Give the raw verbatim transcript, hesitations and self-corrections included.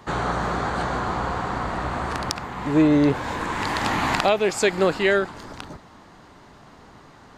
The other signal here